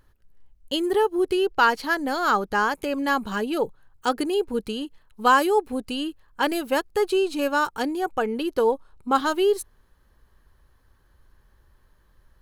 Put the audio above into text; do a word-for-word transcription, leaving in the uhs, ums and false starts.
ઇંદ્રભૂતિ પાછા ન આવતાં તેમના ભાઈઓ અગ્નિભૂતિ, વાયુભૂતિ અને વ્યક્તજી જેવા અન્ય પંડિતો મહાવીર